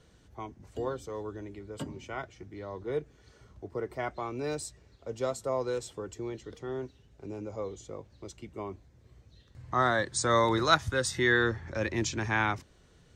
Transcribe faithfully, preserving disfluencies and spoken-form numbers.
pump before, so we're going to give this one a shot. Should be all good. We'll put a cap on this, adjust all this for a two inch return, and then the hose. So let's keep going. All right, so we left this here at an inch and a half.